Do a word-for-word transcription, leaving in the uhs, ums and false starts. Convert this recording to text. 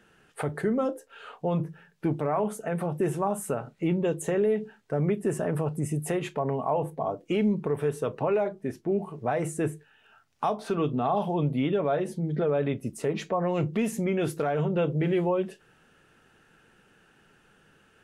verkümmert und du brauchst einfach das Wasser in der Zelle, damit es einfach diese Zellspannung aufbaut. Eben Professor Pollack, das Buch, weist es absolut nach und jeder weiß mittlerweile die Zellspannungen bis minus dreihundert Millivolt